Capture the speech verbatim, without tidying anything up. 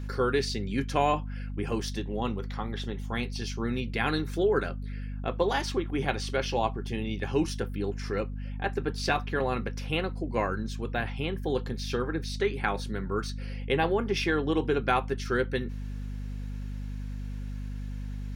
Curtis in Utah. We hosted one with Congressman Francis Rooney down in Florida. Uh, but last week we had a special opportunity to host a field trip at the South Carolina Botanical Gardens with a handful of conservative State House members, and I wanted to share a little bit about the trip and